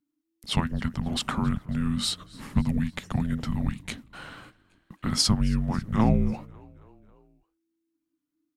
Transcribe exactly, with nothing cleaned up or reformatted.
so I can get the most current news for the week going into the week. As some of you might know,